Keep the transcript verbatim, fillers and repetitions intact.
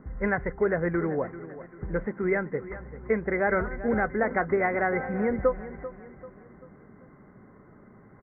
En las escuelas del Uruguay, los estudiantes entregaron una placa de agradecimiento